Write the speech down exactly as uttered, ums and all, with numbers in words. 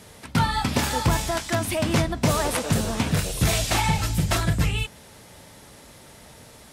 But what the girls hate and the boys adore.